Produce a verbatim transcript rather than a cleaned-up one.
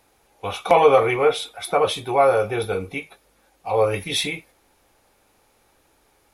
L'escola de Ribes estava situada des d'antic a l'edifici